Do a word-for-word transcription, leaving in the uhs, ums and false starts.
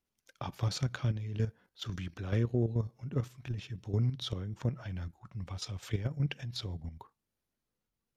Abwasserkanäle sowie Bleirohre und öffentliche Brunnen zeugen von einer guten Wasserver- und Entsorgung.